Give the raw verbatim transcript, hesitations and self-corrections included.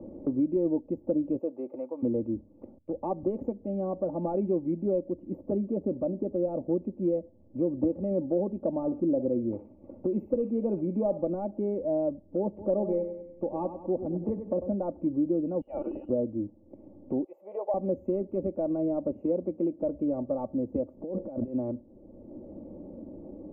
Video है वो किस तरीके से देखने को मिलेगी। तो आप देख सकते हैं यहाँ पर हमारी जो वीडियो है कुछ इस तरीके से बन के तैयार हो चुकी है, जो देखने में बहुत ही कमाल की लग रही है। तो इस तरह की अगर वीडियो आप बना के पोस्ट करोगे तो आपको हंड्रेड परसेंट आपकी वीडियो जो ना जाएगी। तो इस वीडियो को आपने सेव कैसे करना है, यहाँ पर शेयर पे क्लिक करके यहाँ पर आपने इसे एक्सपोर्ट कर देना है।